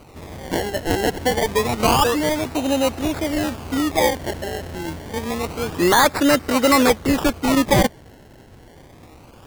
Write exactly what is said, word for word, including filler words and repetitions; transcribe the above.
trigonometry से भी तीन चार मैथ्स में ट्रिग्नोमेट्री से तीन चार